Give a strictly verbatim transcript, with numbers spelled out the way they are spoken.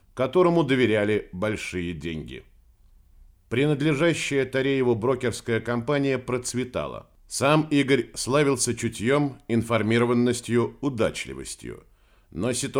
которому доверяли большие деньги. Принадлежащая Тарееву брокерская компания процветала. Сам Игорь славился чутьем, информированностью, удачливостью. Но ситуация